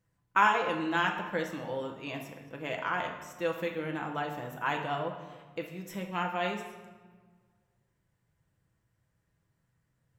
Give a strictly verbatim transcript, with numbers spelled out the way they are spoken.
I am not the person with all of the answers, okay? I am still figuring out life as I go. If you take my advice,